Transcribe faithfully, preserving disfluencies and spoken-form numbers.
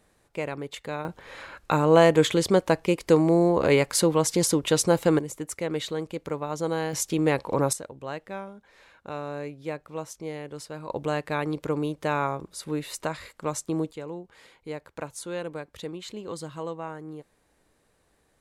keramička, ale došli jsme taky k tomu, jak jsou vlastně současné feministické myšlenky provázané s tím, jak ona se obléká, jak vlastně do svého oblékání promítá svůj vztah k vlastnímu tělu, jak pracuje nebo jak přemýšlí o zahalování.